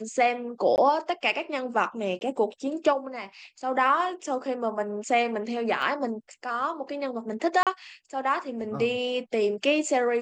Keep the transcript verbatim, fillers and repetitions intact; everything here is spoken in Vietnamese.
xem của tất cả các nhân vật nè, cái cuộc chiến chung nè. Sau đó sau khi mà mình xem, mình theo dõi, mình có một cái nhân vật mình thích á, sau đó thì mình Ờ. đi tìm cái series